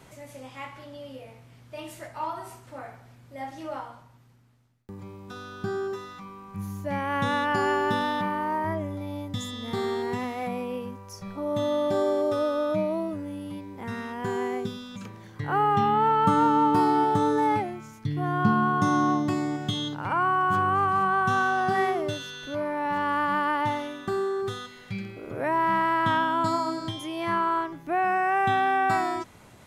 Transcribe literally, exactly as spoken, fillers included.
Christmas and a Happy New Year. Thanks for all the support. Love you all. Silence night, holy night, all is calm, all is bright, round yon bird.